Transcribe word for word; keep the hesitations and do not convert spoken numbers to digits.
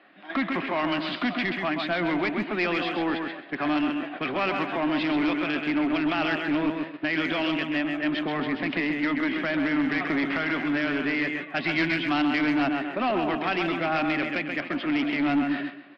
Good performance, good two points now. We're waiting for the other scores to come in. But what a performance, you know, we look at it, you know, Will Mallard, you know, Niall O'Donnell getting them, them scores. We think uh, your good friend Raymond Brake will be proud of him there today as a unions man doing that. But all over, Paddy McGrath made a big difference when he came in.